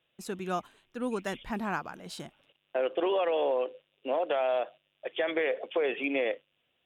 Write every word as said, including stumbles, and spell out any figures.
ဆိုပြီးတော့သူတို့ကိုဖမ်းထားတာပါလဲရှင်အဲ့တော့သူတို့ကတော့နော်ဒါအကြမ်းဖက်အဖွဲ့အစည်းနဲ့